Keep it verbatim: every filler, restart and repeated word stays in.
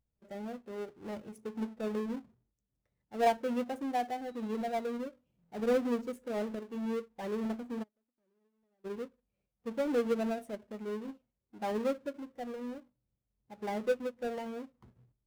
है तो मैं इस पर क्लिक कर लूँगी। अगर आपको ये पसंद आता है तो ये लगा लेंगे, अदरवाइज नीचे स्क्रॉल करके ये पानी वाला पसंद आता है तो पानी वाला लगा लेंगे। ठीक है, मैं ये वाला सेट कर लूँगी। डाउनलोड पे क्लिक करना है, अप्लाई पे क्लिक करना है,